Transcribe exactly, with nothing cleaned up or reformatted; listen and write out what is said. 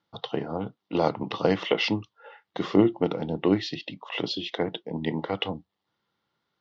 Material lagen drei Flaschen, gefüllt mit einer durchsichtigen Flüssigkeit, in dem Karton.